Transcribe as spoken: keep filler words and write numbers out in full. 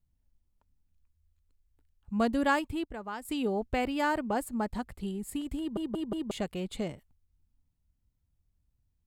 મદુરાઈથી પ્રવાસીઓ પેરિયાર બસ મથકથી સીધી શકે છે.